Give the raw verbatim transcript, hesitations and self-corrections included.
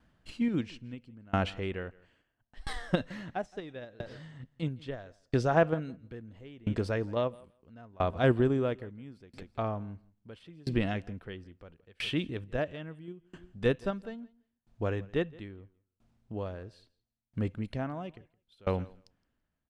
huge Nicki Minaj hater. I say that in jest because I haven't been hating because I love, not love, I really like her music. Um, but she's just been acting crazy. But if she, if that interview did something, what it did do was make me kind of like her. So